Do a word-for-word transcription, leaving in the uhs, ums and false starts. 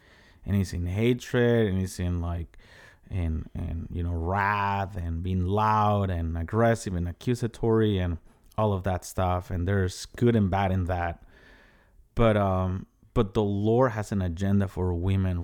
and it's in hatred, and it's in like in in you know wrath and being loud and aggressive and accusatory and all of that stuff. And there's good and bad in that, but um but the Lord has an agenda for women